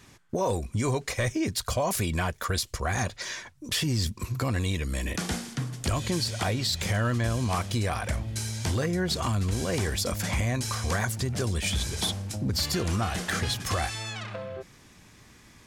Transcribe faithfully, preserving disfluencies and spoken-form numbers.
Whoa, you okay? It's coffee, not Chris Pratt. She's gonna need a minute. Dunkin's Iced Caramel Macchiato. Layers on layers of handcrafted deliciousness, but still not Chris Pratt.